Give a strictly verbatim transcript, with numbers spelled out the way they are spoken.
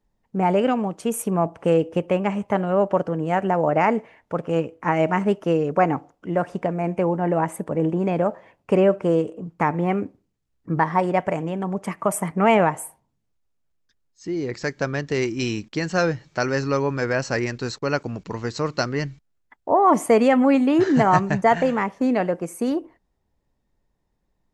Me alegro muchísimo que, que tengas esta nueva oportunidad laboral, porque además de que, bueno, lógicamente uno lo hace por el dinero, creo que también vas a ir aprendiendo muchas cosas nuevas. Sí, exactamente. Y quién sabe, tal vez luego me veas ahí en tu escuela como profesor también. Oh, sería muy lindo, ya te imagino. Lo que sí.